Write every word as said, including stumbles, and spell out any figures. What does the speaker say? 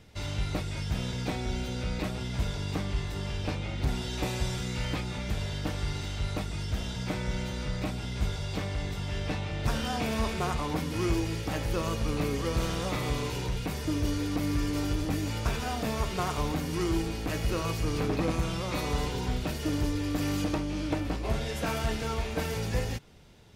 My own room at the Borough. Ooh, I want my own room at the Borough. Ooh, only as I know.